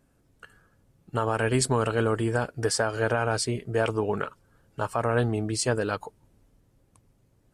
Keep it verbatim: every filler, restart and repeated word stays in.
Navarrerismo ergel hori da desagerrarazi behar duguna, Nafarroaren minbizia delako.